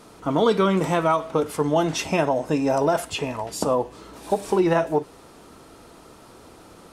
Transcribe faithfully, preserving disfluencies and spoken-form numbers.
I'm only going to have output from one channel, the uh, left channel, so hopefully that will